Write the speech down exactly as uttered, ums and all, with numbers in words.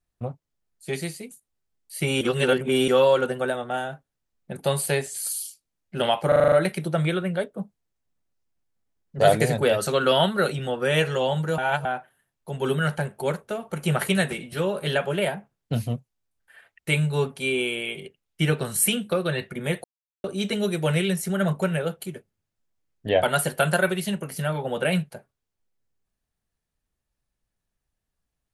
¿no? Sí, sí, sí. Sí, yo lo vi, yo lo tengo la mamá. Entonces, lo más probable es que tú también lo tengáis, pues. Entonces, que ser Probablemente. cuidadoso con los hombros y mover los hombros a- con volúmenes tan cortos. Porque imagínate, yo en la polea Ujú. tengo que tiro con cinco con el primer cu- y tengo que ponerle encima una mancuerna de dos kilos. Ya. Para no hacer tantas repeticiones, porque si no hago como treinta.